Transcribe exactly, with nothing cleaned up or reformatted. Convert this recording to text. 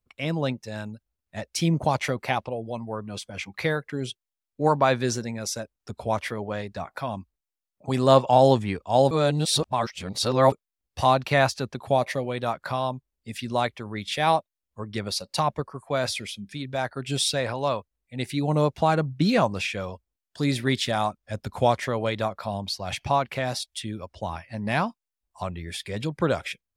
and LinkedIn at Team Quattro Capital, one word, no special characters, or by visiting us at the quattro way dot com. We love all of you. All of us, podcast at the quattro way dot com. If you'd like to reach out or give us a topic request or some feedback or just say hello. And if you want to apply to be on the show, please reach out at the quattro way dot com slash podcast to apply. And now, on to your scheduled production.